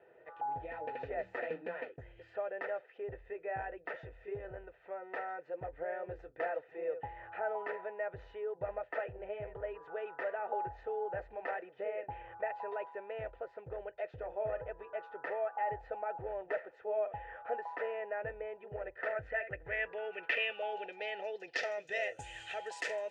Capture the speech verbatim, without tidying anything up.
Yes, ain't night. It's hard enough here to figure out how you should feel. In the front lines of my realm is a battlefield. I don't even have a shield by my fighting hand. Blades wave, but I hold a tool, that's my mighty band. Matching like the man, plus I'm going extra hard. Every extra bar added to my growing repertoire. Understand, not a man you want to contact, like Rambo and Camo when a man holding combat. I respond